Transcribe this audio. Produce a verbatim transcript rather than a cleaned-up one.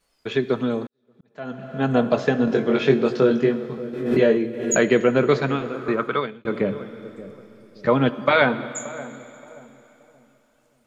Proyectos nuevos. Me, están, me andan paseando entre proyectos todo el tiempo. Y hay, hay que aprender cosas nuevas todo el día, pero bueno, lo que hay. Que a uno pagan.